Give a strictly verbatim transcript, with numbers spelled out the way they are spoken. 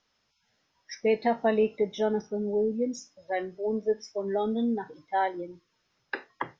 Später verlegte Jonathan Williams seinen Wohnsitz von London nach Italien.